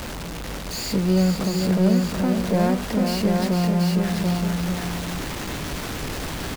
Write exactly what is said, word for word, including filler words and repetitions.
Свинка Пеппа, пятый сезон.